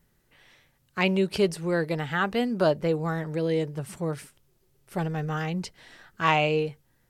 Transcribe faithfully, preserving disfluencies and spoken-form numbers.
I knew kids were going to happen, but they weren't really at the forefront of my mind. I